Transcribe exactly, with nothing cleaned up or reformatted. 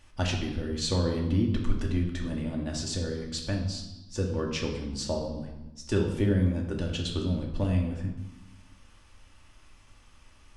"I should be very sorry indeed to put the Duke to any unnecessary expense," said Lord Chiltern solemnly, still fearing that the Duchess was only playing with him.